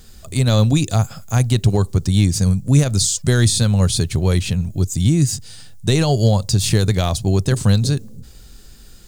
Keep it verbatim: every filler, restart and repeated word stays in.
You know, and we I, I get to work with the youth, and we have this very similar situation with the youth. They don't want to share the gospel with their friends at